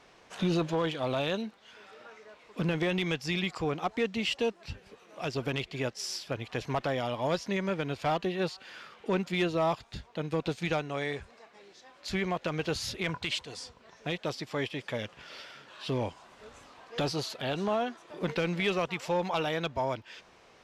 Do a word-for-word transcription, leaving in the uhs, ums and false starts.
Diese für euch allein. Und dann werden die mit Silikon abgedichtet. Also wenn ich die jetzt, wenn ich das Material rausnehme, wenn es fertig ist. Und wie gesagt, dann wird es wieder neu zugemacht, damit es eben dicht ist. Nicht? Das ist die Feuchtigkeit. So, das ist einmal. Und dann, wie gesagt, die Form alleine bauen.